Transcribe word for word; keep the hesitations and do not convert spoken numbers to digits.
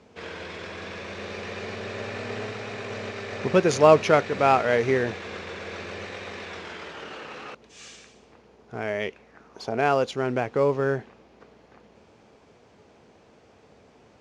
We'll put this load truck about right here. Alright, so now let's run back over.